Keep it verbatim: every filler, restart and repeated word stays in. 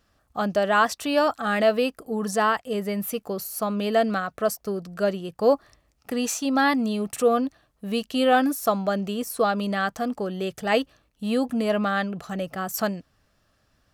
अन्तर्राष्ट्रिय आणविक ऊर्जा एजेन्सीको सम्मेलनमा प्रस्तुत गरिएको कृषिमा न्युट्रोन विकिरणसम्बन्धी स्वामीनाथनको लेखलाई युगनिर्माण भनेका छन्।